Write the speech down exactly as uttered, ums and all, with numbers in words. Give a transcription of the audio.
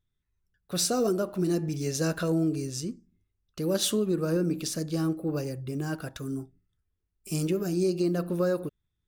Ku ssaawa nga kkumi na bbiri ez'akawungeezi tewasuubirwayo mikisa gya nkuba yadde n'akatono. Enjuba yo egenda kuvaayo ku